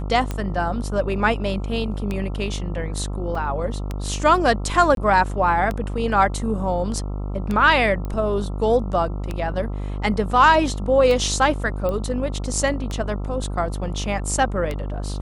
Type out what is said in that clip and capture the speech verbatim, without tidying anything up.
deafen them so that we might maintain communication during school hours, strung a telegraph wire between our two homes, admired Poe's Goldbug together, and devised boyish cipher codes in which to send each other postcards when chance separated us.